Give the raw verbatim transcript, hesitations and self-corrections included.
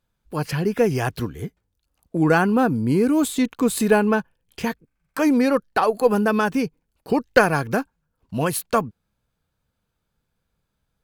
पछाडिका यात्रुले उडानमा मेरो सिटको सिरानमा ठ्याक्कै मेरो टाउकोभन्दा माथि खुट्टा राख्दा म स्तब्ध